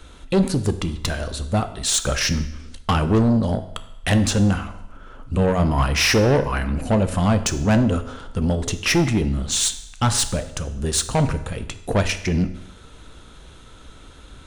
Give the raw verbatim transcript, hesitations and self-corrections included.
Into the details of that discussion I will not enter now, nor am I sure I am qualified to render the multitudinous aspect of this complicated question